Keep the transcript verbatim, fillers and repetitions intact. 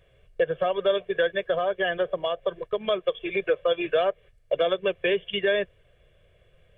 एहतसाब अदालत के जज ने कहा कि आइंदा समाअत पर मुकम्मल तफसीली दस्तावेजात अदालत में पेश की जाए